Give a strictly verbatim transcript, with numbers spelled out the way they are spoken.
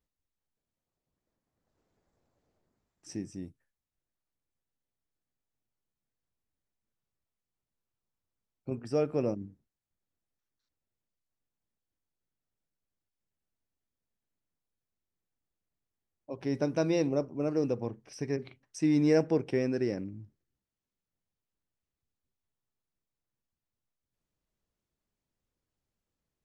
Sí, sí. Con Cristóbal Colón. Ok, tam- también, buena, buena pregunta. Por, sé que si vinieran, ¿por qué vendrían?